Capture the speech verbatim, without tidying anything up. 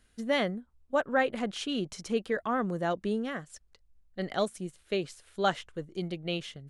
Then, what right had she to take your arm without being asked? And Elsie's face flushed with indignation.